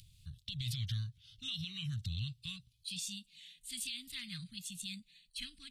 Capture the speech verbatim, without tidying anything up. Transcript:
都别较真儿，乐呵乐呵得了啊。据悉，此前在两会期间，全国